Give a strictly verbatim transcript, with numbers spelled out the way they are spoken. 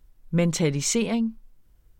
Mentalisering.